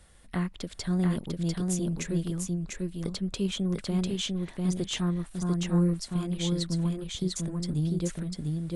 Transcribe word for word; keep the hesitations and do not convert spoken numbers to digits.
act of telling act it would make it seem trivial. Seem trivial. The temptation would the vanish, temptation would vanish as the charm of fond words vanishes when one repeats them to the indifferent.